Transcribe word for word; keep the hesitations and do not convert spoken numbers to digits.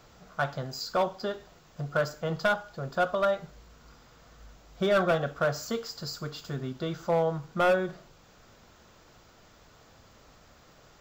I can sculpt it and press enter to interpolate. Here I'm going to press six to switch to the deform mode.